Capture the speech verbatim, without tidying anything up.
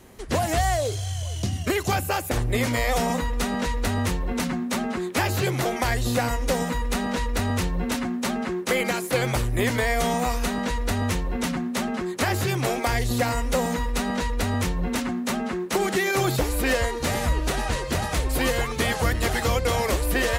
Oye, ni kwa sasa nimeo nashimu maishango, minasema nimeoa nashimu maishango, kujirusha siendi, siendi kwenye vigodoro siendi.